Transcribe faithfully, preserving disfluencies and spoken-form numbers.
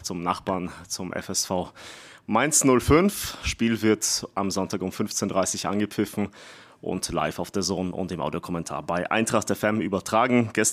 zum Nachbarn, zum F S V Mainz null fünf. Spiel wird am Sonntag um fünfzehn Uhr dreißig angepfiffen und live auf der Zone und im Audiokommentar bei Eintracht F M übertragen. Gestern